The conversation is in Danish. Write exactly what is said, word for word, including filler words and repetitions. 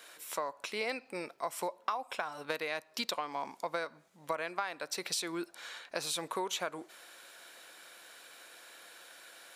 for klienten at få afklaret, hvad det er, de drømmer om, og hvad, hvordan vejen dertil kan se ud. Altså som coach har du